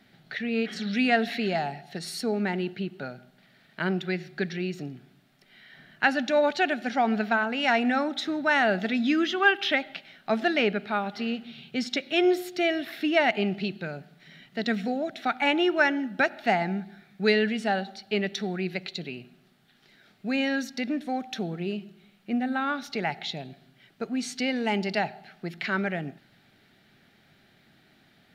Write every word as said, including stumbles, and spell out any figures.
creates real fear for so many people, and with good reason. As a daughter of the Rhondda Valley, I know too well that a usual trick of the Labour Party is to instill fear in people that a vote for anyone but them will result in a Tory victory. Wales didn't vote Tory in the last election, but we still ended up with Cameron.